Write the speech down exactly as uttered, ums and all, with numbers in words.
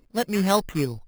Let me help you.